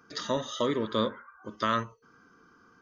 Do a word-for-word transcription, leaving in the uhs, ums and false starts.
хоёр удаа удаан